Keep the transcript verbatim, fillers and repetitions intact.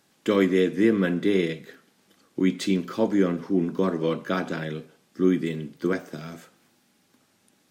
Doedd e ddim yn deg. Wyt ti'n cofio'n hwn gorfod gadael blwyddyn diwethaf?